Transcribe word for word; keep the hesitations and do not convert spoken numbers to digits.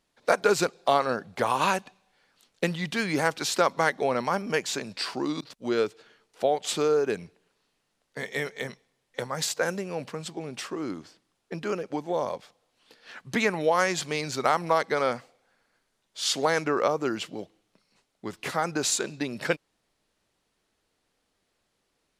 That doesn't honor God. And you do, you have to step back going, am I mixing truth with falsehood? And am, am, am I standing on principle and truth and doing it with love? Being wise means that I'm not going to slander others with condescending